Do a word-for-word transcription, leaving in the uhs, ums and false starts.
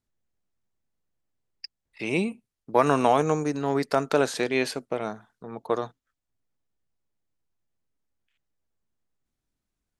Sí, bueno, no, no vi, no vi tanta la serie esa para, no me acuerdo.